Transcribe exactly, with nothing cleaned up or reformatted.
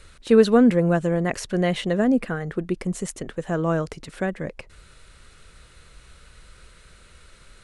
She was wondering whether an explanation of any kind would be consistent with her loyalty to Frederick.